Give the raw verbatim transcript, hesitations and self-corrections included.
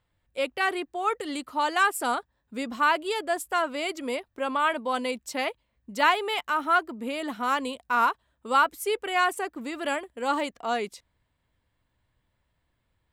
एकटा रिपोर्ट लिखौलासँ विभागीय दस्तावेजमे प्रमाण बनैत छै जाहिमे अहाँक भेल हानि आ वापसी प्रयासक विवरण रहैत अछि।